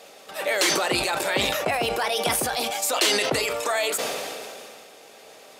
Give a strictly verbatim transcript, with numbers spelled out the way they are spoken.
Everybody got pain, everybody got something, something that they afraid.